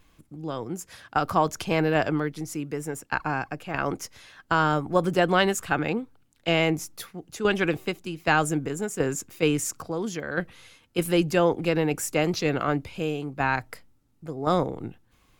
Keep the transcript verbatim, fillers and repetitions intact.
loans uh, called Canada Emergency Business uh, Account. Um, well, the deadline is coming, and two hundred fifty thousand businesses face closure if they don't get an extension on paying back the loan.